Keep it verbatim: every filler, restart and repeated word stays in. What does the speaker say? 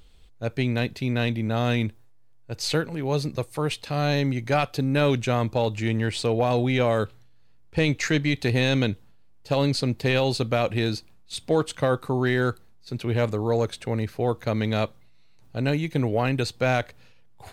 that being nineteen ninety-nine. That certainly wasn't the first time you got to know John Paul Junior So while we are paying tribute to him and telling some tales about his sports car career, since we have the Rolex twenty-four coming up, I know you can wind us back